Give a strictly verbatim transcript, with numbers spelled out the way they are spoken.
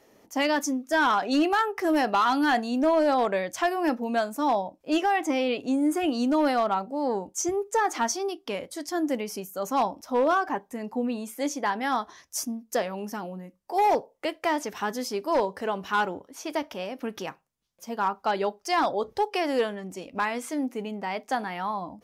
제가 진짜 이만큼의 망한 이너웨어를 착용해보면서 이걸 제일 인생 이너웨어라고 진짜 자신있게 추천드릴 수 있어서 저와 같은 고민 있으시다면 진짜 영상 오늘 꼭 끝까지 봐주시고 그럼 바로 시작해 볼게요. 제가 아까 역제한 어떻게 드렸는지 말씀드린다 했잖아요.